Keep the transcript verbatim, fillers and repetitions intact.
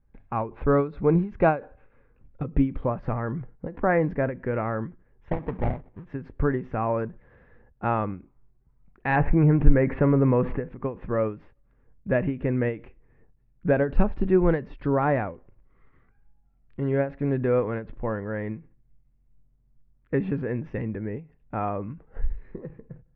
out throws when he's got a B plus arm. Like Brian's got a good arm. Sample ball is pretty solid. Um, asking him to make some of the most difficult throws that he can make that are tough to do when it's dry out. And you ask him to do it when it's pouring rain. It's just insane to me. Um,